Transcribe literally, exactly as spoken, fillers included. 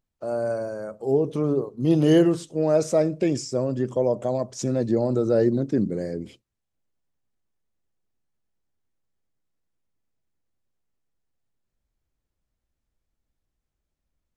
é, outros mineiros com essa intenção de colocar uma piscina de ondas aí muito em breve.